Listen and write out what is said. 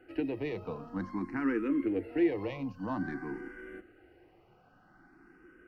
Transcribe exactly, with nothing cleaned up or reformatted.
to the vehicles which will carry them to a prearranged rendezvous.